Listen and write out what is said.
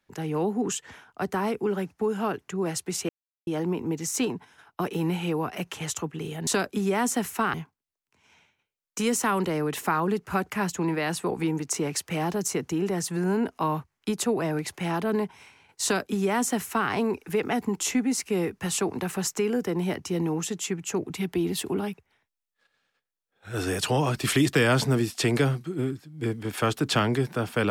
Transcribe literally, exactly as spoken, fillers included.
der i Aarhus, og dig, Ulrik Bodholt, du er specialist i almen medicin og indehaver af Kastrup-lægerne. Så i jeres erfaring, Dearsound er jo et fagligt podcast-univers, hvor vi inviterer eksperter til at dele deres viden, og I to er jo eksperterne. Så i jeres erfaring, hvem er den typiske person, der får stillet den her diagnose type to diabetes, Ulrik? Altså, jeg tror, at de fleste af os, når vi tænker øh, ved, ved første tanke, der falder